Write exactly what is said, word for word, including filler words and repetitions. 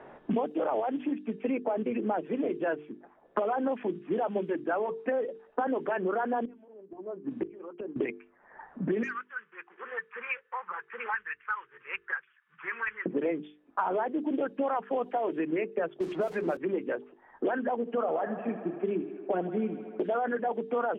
motora one fifty-three kwandiri mavillagers pavanofudzira mombe dzavo panoganhurana nemurungu unonzi Billy Rottenberg. Billy Rottenberg une three over three hundred thousand hectares German range. Avadi kundotora four thousand hectares kuti vape mavillagers. Vanoda kutora one fifty-three kwandiri. Kuda vanoda kutora